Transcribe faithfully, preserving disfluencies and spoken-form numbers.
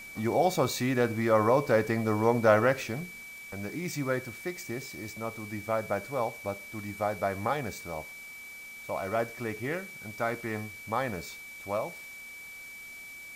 You also see that we are rotating the wrong direction. And the easy way to fix this is not to divide by twelve, but to divide by minus twelve. So I right click here and type in minus twelve.